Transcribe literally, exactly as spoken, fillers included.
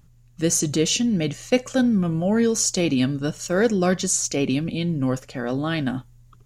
This addition made Ficklin Memorial Stadium the third largest stadium in North Carolina.